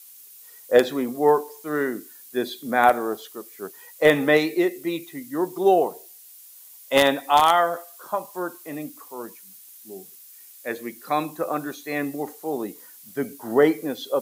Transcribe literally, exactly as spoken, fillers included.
as we work through this matter of Scripture. And may it be to your glory and our comfort and encouragement, Lord, as we come to understand more fully the greatness of